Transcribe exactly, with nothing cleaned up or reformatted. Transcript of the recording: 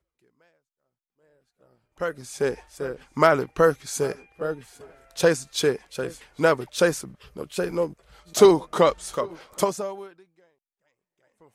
Percocet, set, Miley Percocet, Percocet. Chase a check, chase, never chase a, no chase, no two cups, cup. Toast up with the